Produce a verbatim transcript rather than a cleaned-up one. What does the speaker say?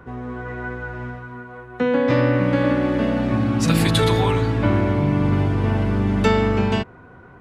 Ça fait tout drôle.